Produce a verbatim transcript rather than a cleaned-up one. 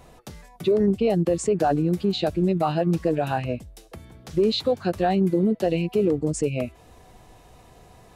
जो उनके अंदर से गालियों की शक्ल में बाहर निकल रहा है। देश को खतरा इन दोनों तरह के लोगों से है।